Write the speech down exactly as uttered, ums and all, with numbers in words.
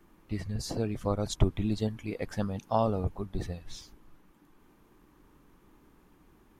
It is necessary for us to diligently examine all our good desires.